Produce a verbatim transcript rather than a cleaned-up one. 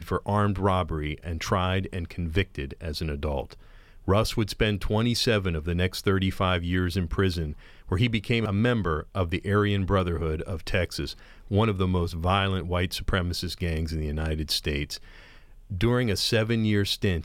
for armed robbery and tried and convicted as an adult. Russ would spend twenty-seven of the next thirty-five years in prison, where he became a member of the Aryan Brotherhood of Texas, one of the most violent white supremacist gangs in the United States. During a seven-year stint